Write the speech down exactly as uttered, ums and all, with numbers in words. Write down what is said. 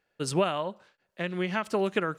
as well. And we have to look at our